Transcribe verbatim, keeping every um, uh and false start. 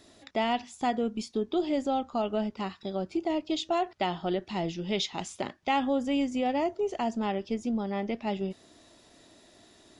در صد و بیست و دو هزار کارگاه تحقیقاتی در کشور در حال پژوهش هستند. در حوزه زیارت نیز از مراکزی مانند پژوهش